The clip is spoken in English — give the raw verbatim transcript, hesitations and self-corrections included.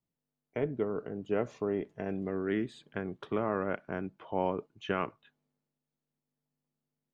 Edgar and Geoffrey and Maurice and Clara and Paul jumped.